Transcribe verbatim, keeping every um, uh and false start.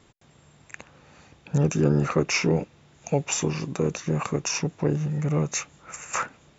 нет я не хочу обсуждать я хочу поиграть в